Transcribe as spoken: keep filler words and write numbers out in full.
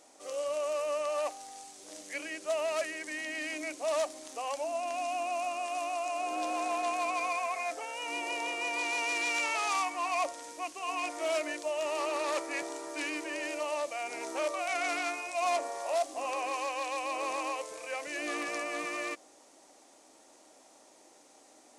Gridai vinta d'amore, tutte mi bati divinamente bella, oh patria mia.